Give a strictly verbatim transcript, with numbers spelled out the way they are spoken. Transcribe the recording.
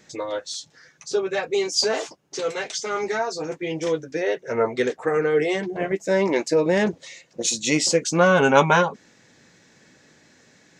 Nice. So with that being said, till next time, guys, I hope you enjoyed the vid, and I'm getting it chronoed in and everything. Until then, this is G six nine, and I'm out.